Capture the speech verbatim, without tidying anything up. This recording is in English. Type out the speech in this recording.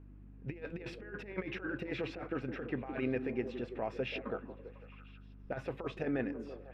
The, the aspartame may trigger taste receptors and trick your body into thinking it's just processed sugar. That's the first ten minutes.